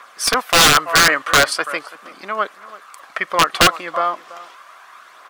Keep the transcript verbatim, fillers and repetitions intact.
So far, I'm very impressed. I think, you know what people aren't talking about?